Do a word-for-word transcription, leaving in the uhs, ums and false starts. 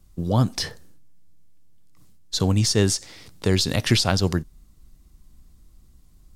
want. So when he says there's an exercise over